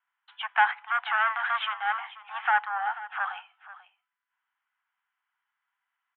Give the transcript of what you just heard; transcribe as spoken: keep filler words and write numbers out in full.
du parc naturel régional Livradois-Forêt.